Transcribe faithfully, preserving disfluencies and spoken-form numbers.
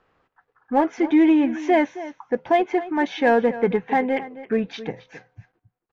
Once a duty exists, the plaintiff must show that the defendant breached it.